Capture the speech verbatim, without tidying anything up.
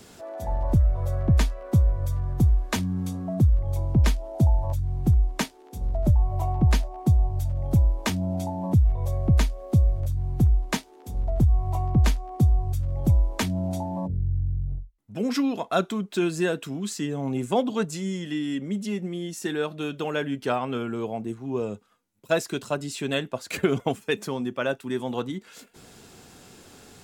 Bonjour à toutes et à tous, et on est vendredi, il est midi et demi, c'est l'heure de Dans la Lucarne, le rendez-vous euh, presque traditionnel parce que en fait on n'est pas là tous les vendredis.